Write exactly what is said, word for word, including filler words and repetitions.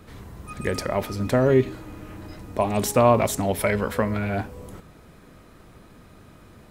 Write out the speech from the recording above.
Go to Alpha Centauri. Barnard Star, that's an old favourite from uh,